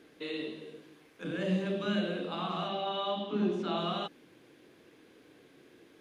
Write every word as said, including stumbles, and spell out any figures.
रहबर आप सा